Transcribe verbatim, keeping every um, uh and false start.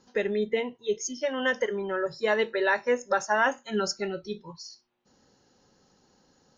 permiten y exigen una terminología de pelajes basadas en los genotipos.